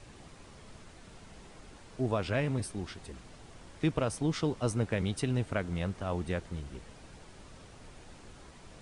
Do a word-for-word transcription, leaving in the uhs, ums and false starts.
Уважаемый слушатель, ты прослушал ознакомительный фрагмент аудиокниги.